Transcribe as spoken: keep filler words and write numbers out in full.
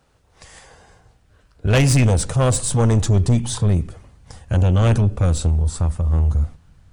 Laziness casts one into a deep sleep, and an idle person will suffer hunger.